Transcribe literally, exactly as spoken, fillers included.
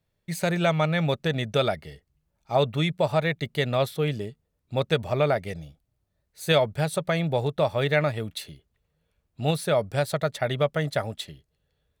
ସାରିଲା ମାନେ ମୋତେ ନିଦ ଲାଗେ, ଆଉ ଦ୍ୱିପହରେ ଟିକେ ନ ଶୋଇଲେ ମୋତେ ଭଲ ଲାଗେନି । ସେ ଅଭ୍ୟାସ ପାଇଁ ବହୁତ ହଇରାଣ ହେଉଛି । ମୁଁ ସେ ଅଭ୍ୟାସଟା ଛାଡ଼ିବା ପାଇଁ ଚାହୁଁଛି ।